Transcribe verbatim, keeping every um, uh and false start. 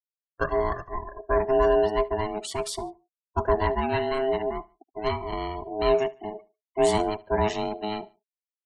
Eğer uygulamanız ne kadar yüksekse o kadar da yönlendirme ve mevcut bir düzeni, projeyi bir